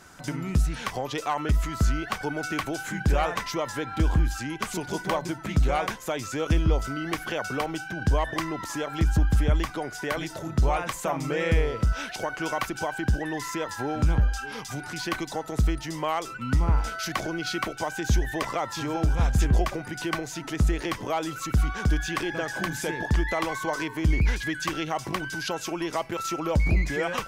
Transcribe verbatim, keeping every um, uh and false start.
de musique. Rangez armes et fusils, remontez vos fudales. Je suis avec de Russie, sur le trottoir de Pigalle. Sizer et Lovni, mes frères blancs, mais tout bas. On observe les sauts de fer, les gangsters, les trous de balles. Sa mère, je crois que le rap c'est pas fait pour nos cerveaux. Non. Vous trichez que quand on se fait du mal. Je suis trop niché pour passer sur vos radios. C'est trop compliqué, mon cycle est cérébral. Il suffit de tirer d'un coup sec pour que le talent soit révélé. Je vais tirer à bout, touchant sur les rappeurs sur leur bunker.